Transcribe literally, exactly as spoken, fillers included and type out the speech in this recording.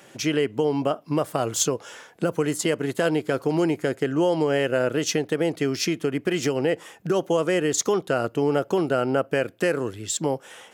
gilet bomba ma falso. La polizia britannica comunica che l'uomo era recentemente uscito di prigione dopo aver scontato una condanna per terrorismo.